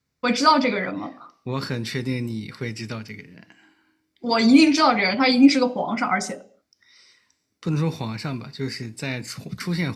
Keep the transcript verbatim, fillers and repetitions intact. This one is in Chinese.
我知道这个人吗？我很确定你会知道这个人。我一定知道这个人，他一定是个皇上，而且不能说皇上吧，就是在出出现